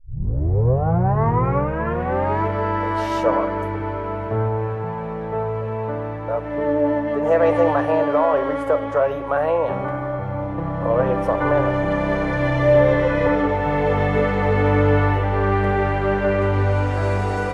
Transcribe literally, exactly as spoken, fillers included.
Sharp. Nope. Didn't have anything in my hand at all. He reached up and tried to eat my hand. Oh, they had something in it.